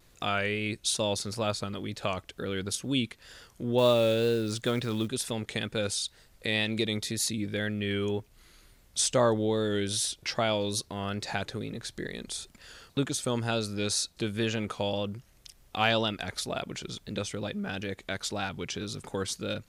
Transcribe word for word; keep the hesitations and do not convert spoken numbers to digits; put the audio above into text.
I saw since last time that we talked earlier this week was going to the Lucasfilm campus and getting to see their new Star Wars Trials on Tatooine experience. Lucasfilm has this division called I L M X Lab, which is Industrial Light and Magic. X Lab, which is, of course, the